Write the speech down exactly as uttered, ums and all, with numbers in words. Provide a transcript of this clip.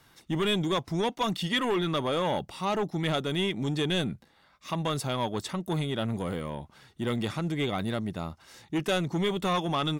이번엔 누가 붕어빵 기계를 올렸나봐요. 바로 구매하더니 문제는 한 번 사용하고 창고 행위라는 거예요. 이런 게 한두 개가 아니랍니다. 일단 구매부터 하고 많은